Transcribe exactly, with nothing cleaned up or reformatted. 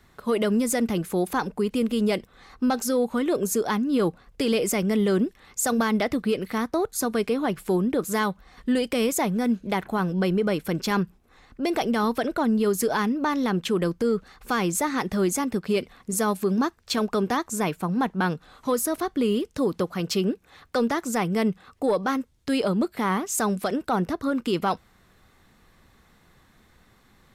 Hội đồng Nhân dân thành phố Phạm Quý Tiên ghi nhận, mặc dù khối lượng dự án nhiều, tỷ lệ giải ngân lớn, song ban đã thực hiện khá tốt so với kế hoạch vốn được giao, lũy kế giải ngân đạt khoảng bảy mươi bảy phần trăm. Bên cạnh đó vẫn còn nhiều dự án ban làm chủ đầu tư phải gia hạn thời gian thực hiện do vướng mắc trong công tác giải phóng mặt bằng, hồ sơ pháp lý, thủ tục hành chính. Công tác giải ngân của ban tuy ở mức khá song vẫn còn thấp hơn kỳ vọng.